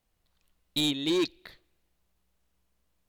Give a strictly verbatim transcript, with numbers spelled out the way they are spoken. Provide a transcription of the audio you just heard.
ilik